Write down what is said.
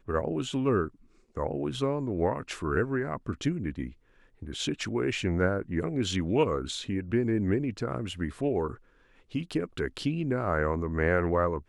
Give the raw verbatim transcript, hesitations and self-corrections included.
They're always alert. They're always on the watch for every opportunity. In a situation that, young as he was, he had been in many times before, he kept a keen eye on the man while